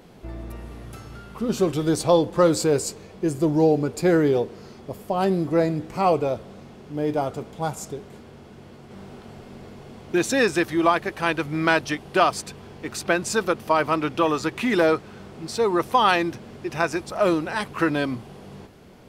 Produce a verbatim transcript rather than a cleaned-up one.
Crucial to this whole process is the raw material, a fine-grained powder made out of plastic. This is, if you like, a kind of magic dust, expensive at five hundred dollars a kilo, and so refined it has its own acronym.